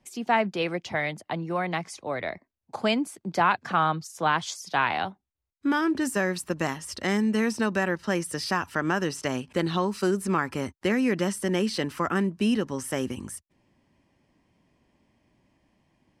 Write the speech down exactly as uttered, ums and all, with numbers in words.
sixty-five day returns on your next order. Quince.com slash style. Mom deserves the best, and there's no better place to shop for Mother's Day than Whole Foods Market. They're your destination for unbeatable savings.